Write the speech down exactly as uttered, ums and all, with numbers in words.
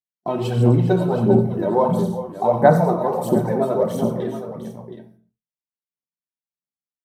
Els jesuïtes van dir, llavors, el cas de la cort suprema de Varsòvia.